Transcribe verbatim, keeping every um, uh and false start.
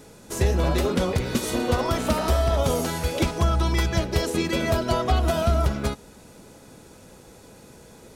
Você não deu não. Sua mãe falou que quando me perdesse iria dar valor.